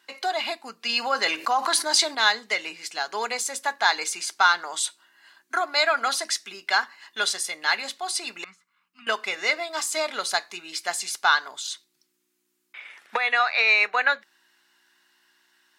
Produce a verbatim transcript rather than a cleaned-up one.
Director ejecutivo del Caucus Nacional de Legisladores Estatales Hispanos. Romero nos explica los escenarios posibles y lo que deben hacer los activistas hispanos. Bueno, eh, bueno.